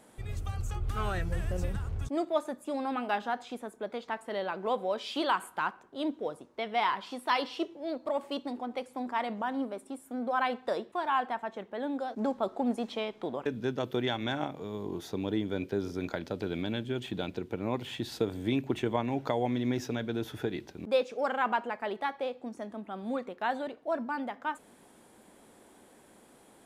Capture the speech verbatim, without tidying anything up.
Nu e multă, nu. Nu poți să ții un om angajat și să-ți plătești taxele la Glovo și la stat, impozit, T V A și să ai și un profit în contextul în care banii investiți sunt doar ai tăi, fără alte afaceri pe lângă, după cum zice Tudor. De datoria mea să mă reinventez în calitate de manager și de antreprenor și să vin cu ceva nou ca oamenii mei să n-aibă de suferit. Deci ori rabat la calitate, cum se întâmplă în multe cazuri, ori bani de acasă.